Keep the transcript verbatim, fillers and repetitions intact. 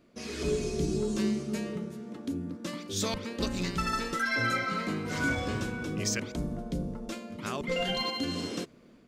So looking at he said how